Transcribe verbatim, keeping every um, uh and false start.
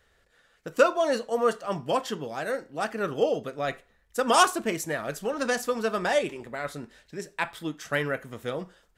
The third one is almost unwatchable. I don't like it at all, but like, it's a masterpiece now. It's one of the best films ever made in comparison to this absolute train wreck of a film.